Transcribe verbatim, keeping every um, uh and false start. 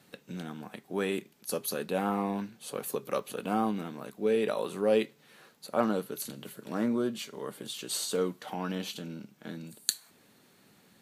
and then I'm like, wait, it's upside down, so I flip it upside down, and then I'm like, wait, I was right. So I don't know if it's in a different language, or if it's just so tarnished and, and